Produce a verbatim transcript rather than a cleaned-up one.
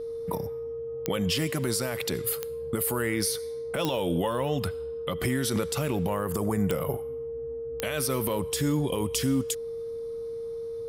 When Jacob is active, the phrase, "Hello world," appears in the title bar of the window. As of oh two oh two